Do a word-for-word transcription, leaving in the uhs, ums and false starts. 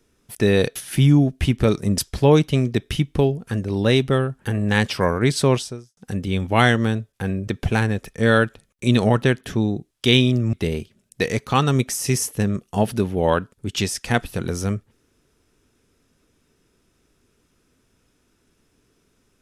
the few people exploiting the people and the labor and natural resources and the environment and the planet Earth in order to gain day. The economic system of the world, which is capitalism,